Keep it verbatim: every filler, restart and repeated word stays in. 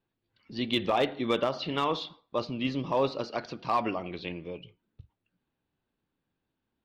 Sie geht weit über das hinaus, was in diesem Haus als akzeptabel angesehen wird.